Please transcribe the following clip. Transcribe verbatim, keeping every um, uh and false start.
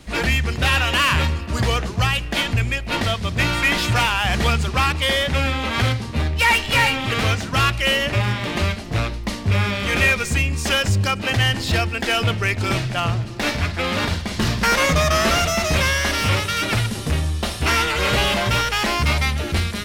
Even Dad and I, we were right in the middle of a big fish fry. It was a rocket. Yeah, yeah, it was a rocket. You never seen such coupling and shuffling till the break of dawn.